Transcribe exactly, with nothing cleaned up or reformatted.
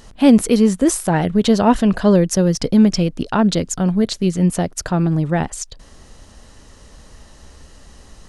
Hence, it is this side which is often colored so as to imitate the objects on which these insects commonly rest.